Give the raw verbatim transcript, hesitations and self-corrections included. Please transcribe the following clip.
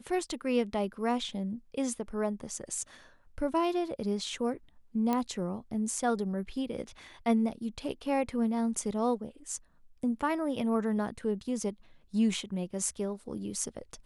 first degree of digression is the parenthesis, provided it is short, natural, and seldom repeated, and that you take care to announce it always. And finally, in order not to abuse it, you should make a skillful use of it.